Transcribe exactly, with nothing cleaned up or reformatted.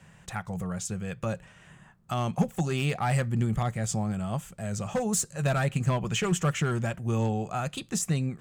tackle the rest of it. But um, hopefully I have been doing podcasts long enough as a host that I can come up with a show structure that will uh, keep this thing